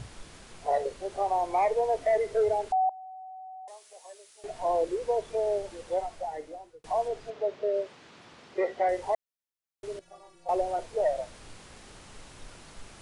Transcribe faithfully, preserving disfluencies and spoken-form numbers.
خواهش میکنم. مردم تاریخ ایران که حالتون عالی باشه، امیدوارم که ایام به کامتون باشه، بهترین ها میکنم سلامتی آرام.